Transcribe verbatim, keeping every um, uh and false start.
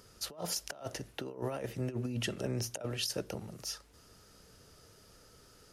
Slavs started to arrive in the region and establish settlements.